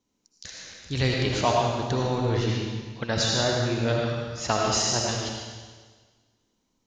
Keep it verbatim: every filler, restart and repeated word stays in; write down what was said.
Il a été formé en météorologie au National Weather Service américain.